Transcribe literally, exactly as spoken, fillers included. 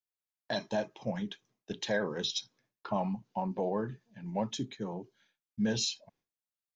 At that point, the terrorists come on board and want to kill Miss